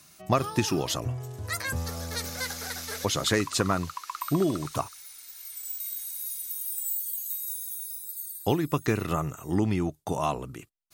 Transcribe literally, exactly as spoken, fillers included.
Martti Suosalo. Osa seitsemän. Luuta. Olipa kerran lumiukko Albi.